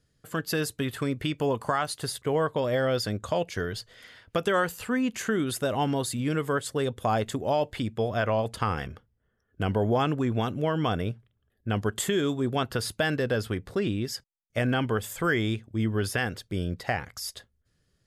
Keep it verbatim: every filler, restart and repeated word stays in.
differences between people across historical eras and cultures, but there are three truths that almost universally apply to all people at all time. Number one, we want more money. Number two, we want to spend it as we please. And number three, we resent being taxed.